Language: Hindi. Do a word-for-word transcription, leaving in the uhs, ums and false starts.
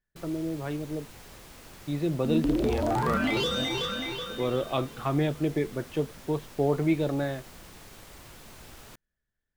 समय में भाई मतलब चीज़ें बदल चुकी हैं, मेरे को ऐसा लगता है। और अब हमें अपने बच्चों को सपोर्ट भी करना है।